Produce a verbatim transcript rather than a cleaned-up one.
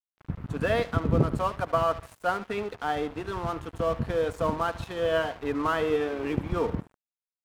Today I'm gonna talk about something I didn't want to talk uh, so much uh, in my uh, review.